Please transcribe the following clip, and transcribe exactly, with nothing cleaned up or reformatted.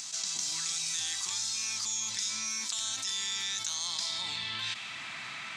无论你困苦贫乏跌倒，